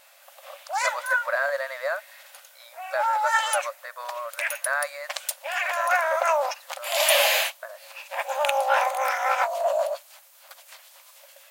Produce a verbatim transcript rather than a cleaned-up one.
la postemporada de la N B A. Y claro, en el básquetbol aposté por Denver Nuggets. Para